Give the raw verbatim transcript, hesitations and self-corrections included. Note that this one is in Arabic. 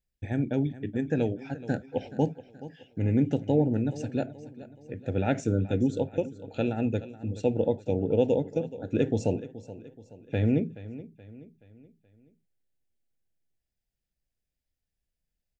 فهام أوي إن أنت لو حتى أُحبطت من إن أنت تطوّر من نَفْسك لأ، أنت بالعكس ده أنت دوس أكتر وخلّي عندك مثابرة أكتر وإرادة أكتر هتلاقيك وصلت، فاهمني؟